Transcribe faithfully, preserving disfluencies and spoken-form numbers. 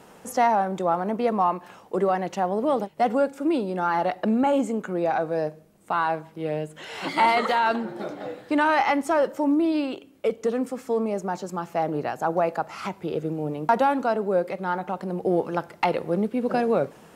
Stay home, do I want to be a mom, or do I want to travel the world? That worked for me. You know, I had an amazing career over five years. And, um, you know, and so for me, it didn't fulfill me as much as my family does. I wake up happy every morning. I don't go to work at nine o'clock in the morning, or like eight. When do people go to work?